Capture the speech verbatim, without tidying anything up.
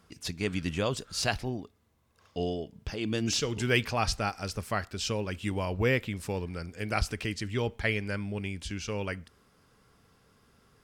to give you the jobs, settle or payments. So do they class that as the fact that so like you are working for them then? And that's the case if you're paying them money to so like